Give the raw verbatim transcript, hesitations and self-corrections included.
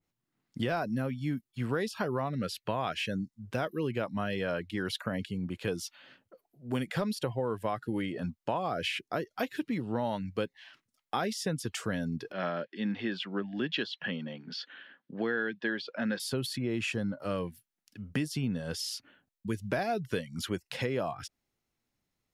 Yeah, now you you raise Hieronymus Bosch, and that really got my uh, gears cranking, because when it comes to Horror Vakui and Bosch, I, I could be wrong, but I sense a trend uh, in his religious paintings where there's an association of busyness with bad things, with chaos.